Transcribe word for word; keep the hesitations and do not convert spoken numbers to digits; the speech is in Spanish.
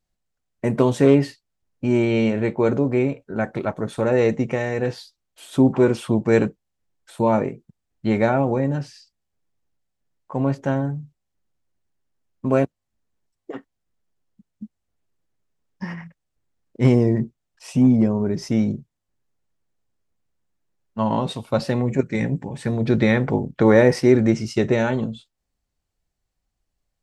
Entonces, eh, recuerdo que la, la profesora de ética era s- súper, súper suave. Llegaba, buenas, ¿cómo están? Bueno, eh, sí, hombre, sí. No, eso fue hace mucho tiempo, hace mucho tiempo. Te voy a decir, diecisiete años.